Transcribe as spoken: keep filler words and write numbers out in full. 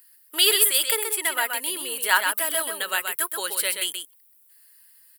మీరు సేకరించిన వాటిని మీ జాబితాలో ఉన్న వాటితో పోల్చండి.